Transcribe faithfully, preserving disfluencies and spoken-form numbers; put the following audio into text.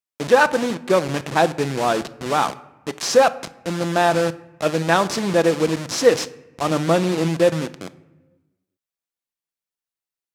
The Japanese government had been wise throughout, except in the matter of announcing that it would insist on a money indemnity.